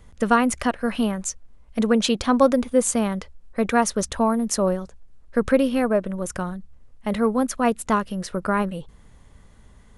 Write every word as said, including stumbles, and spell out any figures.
The vines cut her hands, and when she tumbled into the sand, her dress was torn and soiled, her pretty hair ribbon was gone, and her once white stockings were grimy.